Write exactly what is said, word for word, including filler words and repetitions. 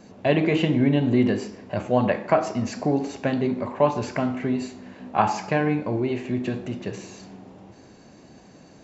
Education union leaders have warned that cuts in school spending across the country are scaring away future teachers.